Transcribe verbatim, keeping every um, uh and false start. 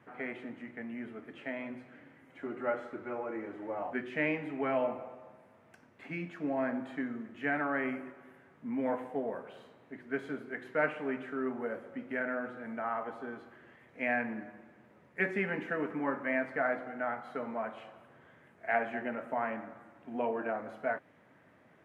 Applications you can use with the chains to address stability as well. The chains will teach one to generate more force. This is especially true with beginners and novices, and it's even true with more advanced guys, but not so much as you're going to find lower down the spectrum.